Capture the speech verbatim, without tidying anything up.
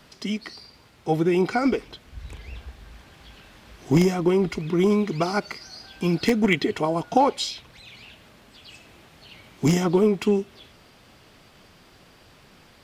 Stick of the incumbent. We are going to bring back integrity to our courts. We are going to